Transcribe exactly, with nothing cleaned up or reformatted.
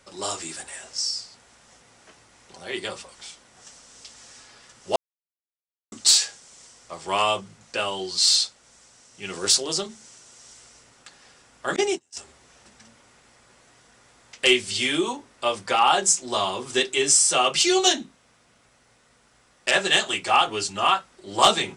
but love even is. Well, there you go, folks. What of Rob Bell's universalism? Arminianism. A view of God's love that is subhuman. Evidently, God was not loving